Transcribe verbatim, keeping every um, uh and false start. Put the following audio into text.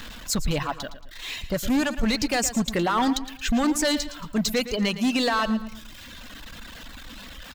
zu P hatte. Der frühere Politiker ist gut gelaunt, schmunzelt und wirkt energiegeladen